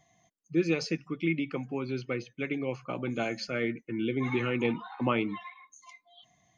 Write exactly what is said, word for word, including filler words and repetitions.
This acid quickly decomposes by splitting off carbon dioxide and leaving behind an amine.